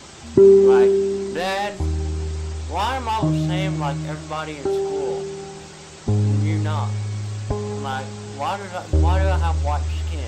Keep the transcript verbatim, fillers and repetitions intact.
Like, Dad, why am I the same like everybody in school? And you're not. Like, why do I, why do I have white skin?